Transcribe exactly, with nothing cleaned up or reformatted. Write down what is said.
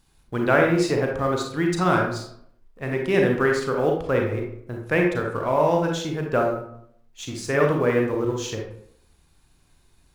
When Dionysia had promised three times, and again embraced her old playmate, and thanked her for all that she had done, she sailed away in the little ship.